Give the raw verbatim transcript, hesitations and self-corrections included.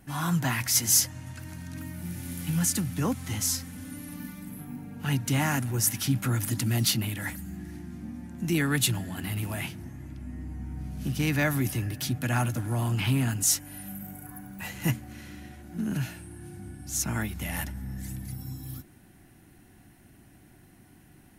Lombaxes. They must have built this. My dad was the keeper of the Dimensionator. The original one, anyway. He gave everything to keep it out of the wrong hands. uh, sorry, Dad.